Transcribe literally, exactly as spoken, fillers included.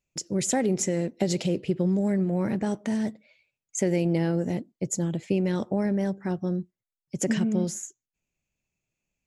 we're starting to educate people more and more about that, so they know that it's not a female or a male problem. It's a mm-hmm. couple's